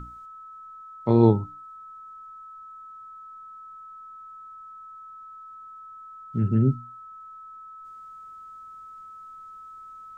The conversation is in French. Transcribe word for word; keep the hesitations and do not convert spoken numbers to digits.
Oh. Mhm.